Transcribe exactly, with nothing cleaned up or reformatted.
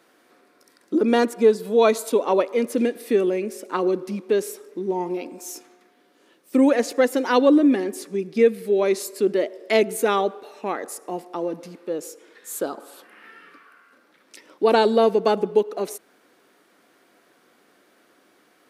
Lament gives voice to our intimate feelings, our deepest longings. Through expressing our laments, we give voice to the exiled parts of our deepest self. What I love about the book of